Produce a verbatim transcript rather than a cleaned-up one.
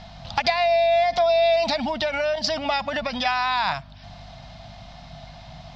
อาจารย์ตัวเองท่านผู้เจริญซึ่งมาด้วยปัญญา